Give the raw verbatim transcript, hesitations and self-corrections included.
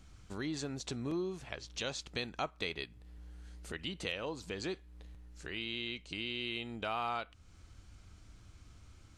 Reasons to Move has just been updated. For details, visit freaking dot com.